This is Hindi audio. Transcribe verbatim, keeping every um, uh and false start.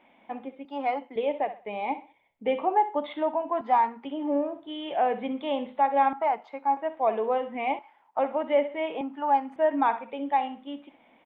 हम किसी की हेल्प ले सकते हैं। देखो मैं कुछ लोगों को जानती हूँ कि अ, जिनके इंस्टाग्राम पे अच्छे खासे फॉलोअर्स हैं और वो जैसे इन्फ्लुएंसर मार्केटिंग काइंड की चीज़